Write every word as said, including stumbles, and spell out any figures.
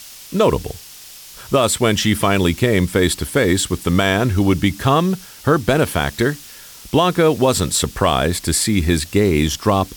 notable. Thus, when she finally came face to face with the man who would become her benefactor, Blanca wasn't surprised to see his gaze drop